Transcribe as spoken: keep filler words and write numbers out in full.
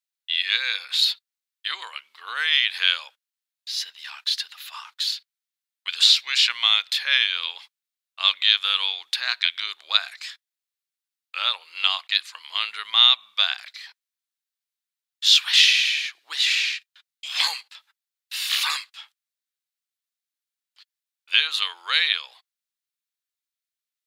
"Yes, you're a great help," said the ox to the fox. "With a swish of my tail, I'll give that old tack a good whack. That'll knock it from under my back." Swish, whish, whump, thump. "There's a rail,"